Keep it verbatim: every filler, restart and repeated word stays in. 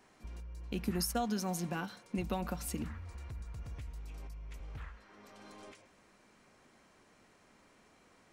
et que le sort de Zanzibar n'est pas encore scellé.